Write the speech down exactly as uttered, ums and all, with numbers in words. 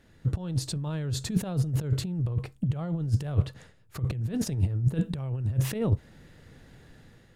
points to Meyer's two thousand thirteen book, Darwin's Doubt, for convincing him that Darwin had failed.